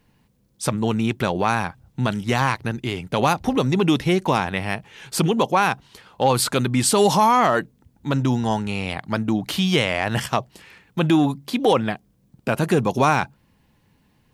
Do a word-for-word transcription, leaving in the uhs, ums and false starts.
สำนวนนี้แปลว่ามันยากนั่นเองแต่ว่าพูดแบบนี้มันดูเท่กว่านะฮะสมมุติบอกว่า oh it's gonna be so hard มันดูงอแงมันดูขี้แหย่นะครับมันดูขี้บ่นน่ะแต่ถ้าเกิดบอกว่า